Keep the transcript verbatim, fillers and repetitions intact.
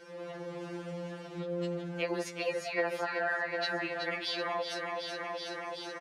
It was easier for her to be ridiculed.